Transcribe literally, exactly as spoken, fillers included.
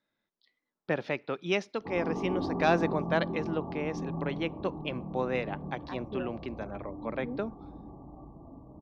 Perfecto. Y esto que recién nos acabas de contar es lo que es el proyecto Empodera, aquí en Así es. Tulum, Quintana Roo, Ujú. ¿correcto?